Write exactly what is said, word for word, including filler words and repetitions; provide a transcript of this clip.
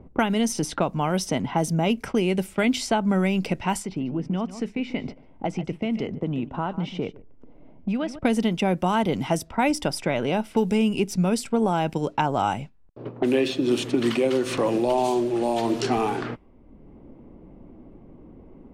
Prime Minister Scott Morrison has made clear the French submarine capacity was not sufficient as he defended the new partnership. U S President Joe Biden has praised Australia for being its most reliable ally. Our nations have stood together for a long, long time.